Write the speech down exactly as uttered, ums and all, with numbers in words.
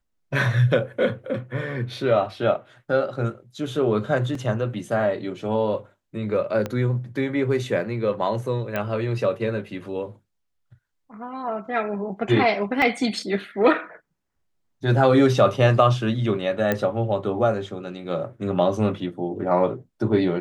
是啊，是啊，呃，很就是我看之前的比赛，有时候那个呃，杜云杜云碧会选那个盲僧，然后用小天的皮肤，哦，这样我我不对，太我不太记皮肤。就是他会用小天当时一九年在小凤凰夺冠的时候的那个那个盲僧的皮肤，然后都会有